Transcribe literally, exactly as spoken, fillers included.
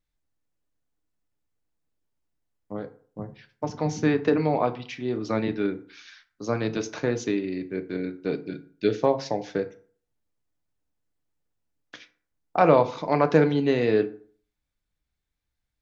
Ouais, ouais. Parce qu'on s'est tellement habitué aux années de, aux années de stress et de, de, de, de, de force, en fait. Alors, on a terminé.